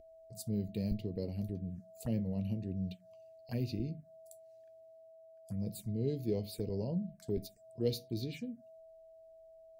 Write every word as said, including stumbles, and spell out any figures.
Let's move down to about one hundred frame one hundred eighty, and let's move the offset along to its rest position.